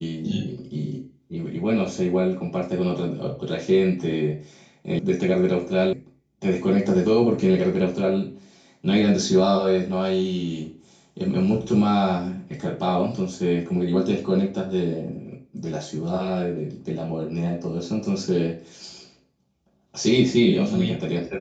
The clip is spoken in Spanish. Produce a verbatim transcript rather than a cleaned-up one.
y, y- y- y bueno, o sea, igual comparte con otra, otra gente. Eh, de esta carretera austral te desconectas de todo porque en la carretera austral no hay grandes ciudades, no hay... Es, es mucho más escarpado, entonces como que igual te desconectas de, de la ciudad, de, de la modernidad y todo eso. Entonces, sí, sí, o sea, me Y encantaría hacer.